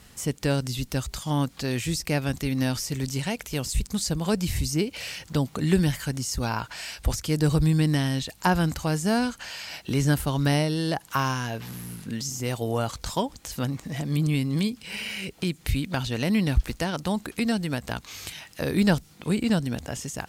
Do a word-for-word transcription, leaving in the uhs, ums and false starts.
sept heures, dix-huit heures trente jusqu'à vingt et une heures, c'est le direct. Et ensuite, nous sommes rediffusés, donc le mercredi soir. Pour ce qui est de remue-ménage, à vingt-trois heures, les informels à zéro heure trente, à minuit et demi. Et puis, Marjolaine, une heure plus tard, donc une heure du matin. Euh, une heure, oui, une heure du matin, c'est ça.